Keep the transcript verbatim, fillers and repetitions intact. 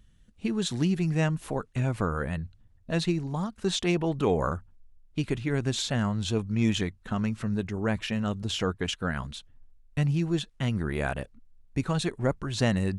He was leaving them forever, and as he locked the stable door, he could hear the sounds of music coming from the direction of the circus grounds, and he was angry at it, because it represented